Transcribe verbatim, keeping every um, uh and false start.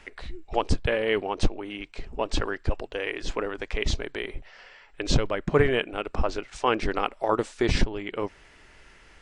once a day, once a week, once every couple days, whatever the case may be. And so by putting it in a deposited fund, you're not artificially over